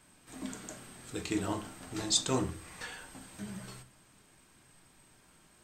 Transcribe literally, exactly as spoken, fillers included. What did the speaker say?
Flick it on and then it's done.